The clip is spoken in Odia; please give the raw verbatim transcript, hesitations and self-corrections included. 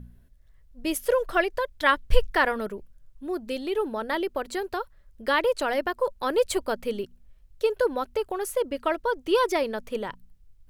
ବିଶୃଙ୍ଖଳିତ ଟ୍ରାଫିକ୍ କାରଣରୁ ମୁଁ ଦିଲ୍ଲୀରୁ ମନାଲି ପର୍ଯ୍ୟନ୍ତ ଗାଡ଼ି ଚଳାଇବାକୁ ଅନିଚ୍ଛୁକ ଥିଲି, କିନ୍ତୁ ମୋତେ କୌଣସି ବିକଳ୍ପ ଦିଆଯାଇନଥିଲା।